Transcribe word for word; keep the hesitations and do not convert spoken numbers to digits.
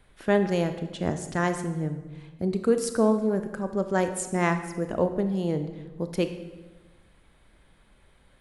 Friendly after chastising him, and a good scolding with a couple of light smacks with open hand will take